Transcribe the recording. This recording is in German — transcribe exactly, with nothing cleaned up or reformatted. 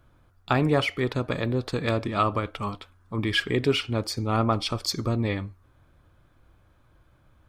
Ein Jahr später beendete er die Arbeit dort, um die schwedische Nationalmannschaft zu übernehmen.